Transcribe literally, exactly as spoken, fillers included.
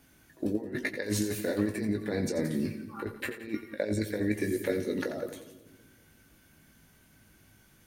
Work as if everything depends on me, but pray as if everything depends on God.